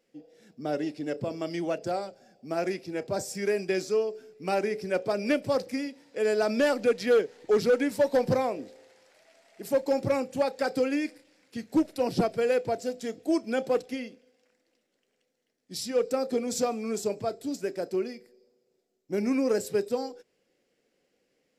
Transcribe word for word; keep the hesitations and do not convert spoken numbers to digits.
Marie qui n'est pas Mami Wata, Marie qui n'est pas Sirène des eaux, Marie qui n'est pas n'importe qui, elle est la mère de Dieu. Aujourd'hui, il faut comprendre. Il faut comprendre, toi, catholique, qui coupe ton chapelet parce que tu écoutes n'importe qui. Ici, autant que nous sommes, nous ne sommes pas tous des catholiques, mais nous nous respectons.